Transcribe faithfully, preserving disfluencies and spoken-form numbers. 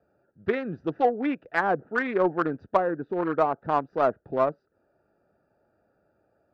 Binge the full week ad-free over at inspired disorder dot com slash plus.